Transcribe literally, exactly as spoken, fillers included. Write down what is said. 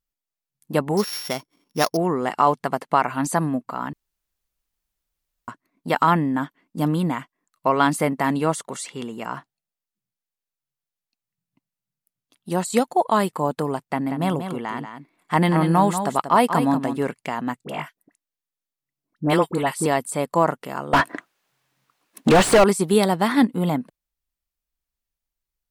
Ja Busse ja Ulle auttavat parhansa mukaan. Ja Anna ja minä ollaan sentään joskus hiljaa. Jos joku aikoo tulla tänne Melukylään, hänen on noustava aika monta jyrkkää mäkeä. Melukylä sijaitsee korkealla. Jos se olisi vielä vähän ylempää,